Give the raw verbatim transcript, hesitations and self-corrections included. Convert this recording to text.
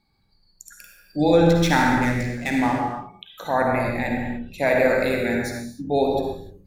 World champion Emma Carney and Cadel Evans both